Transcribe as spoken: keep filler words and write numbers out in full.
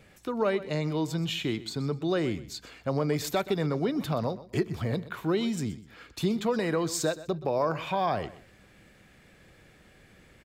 the right angles and shapes in the blades. And when they stuck it in the wind tunnel, it went crazy. Team Tornado set the bar high.